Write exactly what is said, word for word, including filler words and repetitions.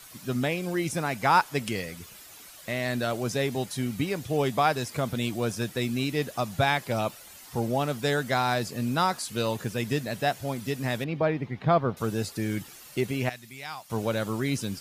the main reason I got the gig and uh, was able to be employed by this company was that they needed a backup for one of their guys in Knoxville because they didn't, at that point, didn't have anybody that could cover for this dude if he had to be out for whatever reasons.